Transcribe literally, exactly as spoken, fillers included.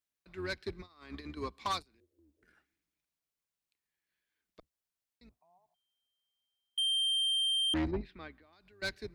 directed mind into a positive future. By release my God-directed